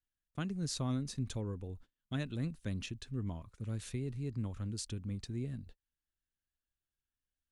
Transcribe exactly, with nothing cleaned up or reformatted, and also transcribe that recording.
Finding the silence intolerable, I at length ventured to remark that I feared he had not understood me to the end.